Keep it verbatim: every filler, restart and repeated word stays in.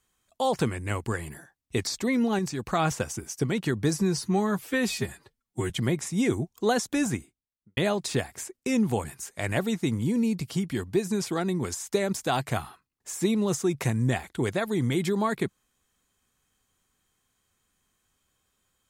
Ultimate no-brainer. It streamlines your processes to make your business more efficient, which makes you less busy. Mail checks, invoice, and everything you need to keep your business running with Stamps dot com. Seamlessly connect with every major market.